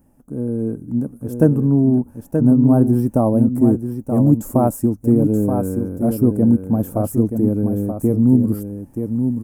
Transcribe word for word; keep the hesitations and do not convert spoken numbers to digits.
Uh, estando no, estando na, no área digital, em que digital, é muito fácil ter, é muito fácil ter, acho eu que é muito mais fácil ter, ter, ter números, ter números